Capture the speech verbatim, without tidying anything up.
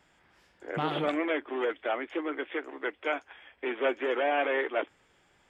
Ma... non è crudeltà, mi sembra che sia crudeltà esagerare la